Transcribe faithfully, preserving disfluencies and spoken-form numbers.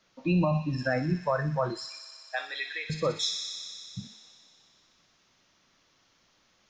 Team of Israeli foreign policy and military experts.